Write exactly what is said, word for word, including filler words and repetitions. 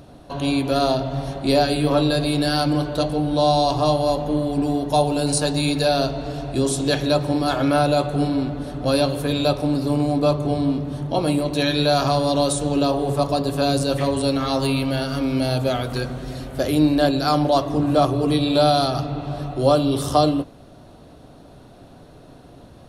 رقيبا يا أيها الذين آمنوا اتقوا الله وقولوا قولا سديدا يصلح لكم أعمالكم ويغفر لكم ذنوبكم ومن يطع الله ورسوله فقد فاز فوزا عظيما. أما بعد، فإن الأمر كله لله والخلق